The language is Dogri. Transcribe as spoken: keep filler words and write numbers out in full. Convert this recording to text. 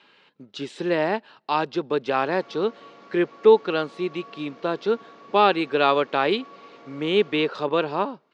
जिसलै अज्ज बजारै च क्रिप्टोकरंसी दी कीमता च भारी गिरावट आई, में बेखबर हा।